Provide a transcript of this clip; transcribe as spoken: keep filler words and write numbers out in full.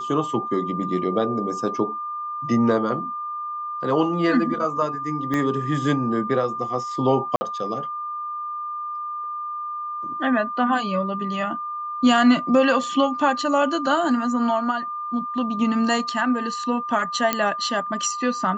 depresyona sokuyor gibi geliyor. Ben de mesela çok dinlemem. Hani onun Hı yerine hı. biraz daha dediğin gibi böyle hüzünlü, biraz daha slow parçalar. Evet, daha iyi olabiliyor. Yani böyle o slow parçalarda da hani mesela normal mutlu bir günümdeyken böyle slow parçayla şey yapmak istiyorsam,